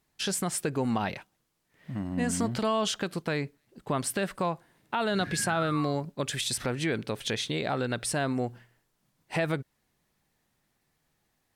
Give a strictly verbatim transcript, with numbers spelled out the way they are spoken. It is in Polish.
szesnastego maja. Hmm. Więc no troszkę tutaj kłamstewko, ale napisałem mu, oczywiście sprawdziłem to wcześniej, ale napisałem mu have a